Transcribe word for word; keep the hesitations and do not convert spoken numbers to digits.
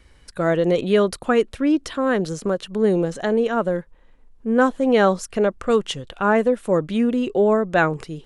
This garden it yields quite three times as much bloom as any other. Nothing else can approach it, either for beauty or bounty.